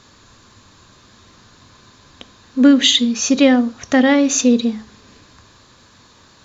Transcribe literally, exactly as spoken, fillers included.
бывшие сериал вторая серия